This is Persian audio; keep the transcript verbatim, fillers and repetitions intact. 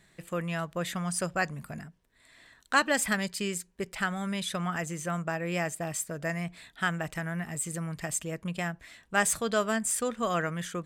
کالیفرنیا با شما صحبت میکنم. قبل از همه چیز به تمام شما عزیزان برای از دست دادن هموطنان عزیزمون تسلیت میگم و از خداوند صلح و آرامش رو